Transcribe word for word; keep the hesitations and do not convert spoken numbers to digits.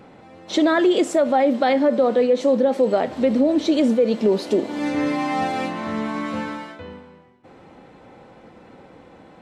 Shonali is survived by her daughter Yashodhara Phogat, with whom she is very close to.